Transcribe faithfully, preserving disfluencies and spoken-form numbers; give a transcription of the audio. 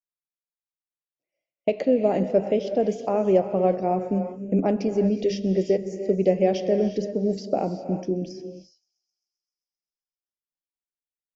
Haeckel war ein Verfechter des Arierparagraphen im antisemitischen Gesetz zur Wiederherstellung des Berufsbeamtentums.